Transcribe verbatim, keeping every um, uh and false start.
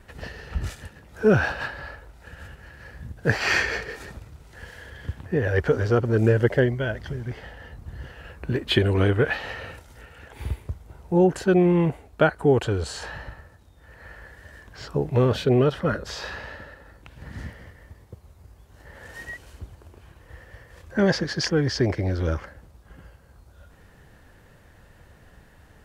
Yeah, they put this up and then never came back, clearly. Liching all over it. Walton Backwaters. Salt marsh and mudflats. Oh, Essex is slowly sinking as well.